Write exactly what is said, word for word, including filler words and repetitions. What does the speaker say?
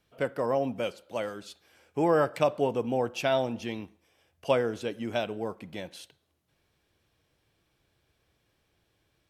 Pick our own best players. Who are a couple of the more challenging players that you had to work against?